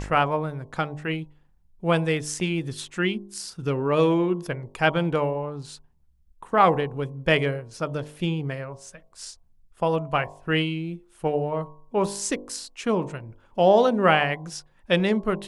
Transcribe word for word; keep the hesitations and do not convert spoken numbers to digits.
travel in the country, when they see the streets, the roads, and cabin doors crowded with beggars of the female sex, followed by three, four, or six children, all in rags, and importuned